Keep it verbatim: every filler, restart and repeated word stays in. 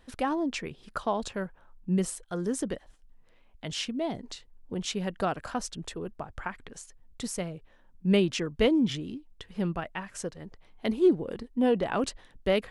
With gallantry, he called her Miss Elizabeth, and she meant, when she had got accustomed to it by practice, to say Major Benjy to him by accident, and he would, no doubt, beg